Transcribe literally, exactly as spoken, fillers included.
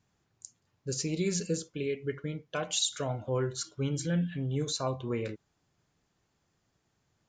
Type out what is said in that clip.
The series is played between Touch strongholds Queensland and New South Wales.